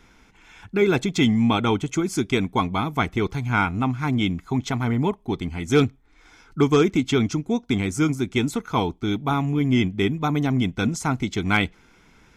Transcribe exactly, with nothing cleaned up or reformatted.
Đây là chương trình mở đầu cho chuỗi sự kiện quảng bá vải thiều Thanh Hà năm hai không hai mốt của tỉnh Hải Dương. Đối với thị trường Trung Quốc, tỉnh Hải Dương dự kiến xuất khẩu từ ba mươi nghìn đến ba mươi lăm nghìn tấn sang thị trường này.